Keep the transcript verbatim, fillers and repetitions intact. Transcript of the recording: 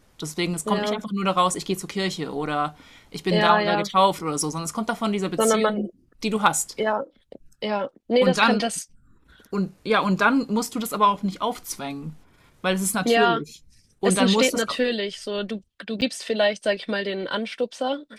Deswegen, es kommt ja. nicht einfach nur daraus, ich gehe zur Kirche oder ich bin ja, da und ja. da getauft oder so, sondern es kommt davon dieser Beziehung, man, die du hast. Ja, ja. Nee, und das dann, kann das. Und ja, und dann musst du das aber auch nicht aufzwängen, weil es ist natürlich. Ja. Und es dann entsteht natürlich so, du, du gibst vielleicht, sag ich mal, den Anstupser,